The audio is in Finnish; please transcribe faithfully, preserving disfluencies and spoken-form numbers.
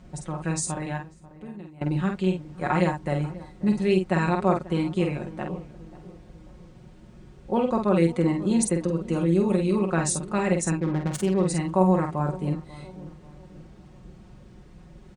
Professoria Pynnöniemi haki ja ajatteli, nyt riittää raporttien kirjoittelu. Ulkopoliittinen instituutti oli juuri julkaissut kahdeksankymmentäsivuisen kohuraportin,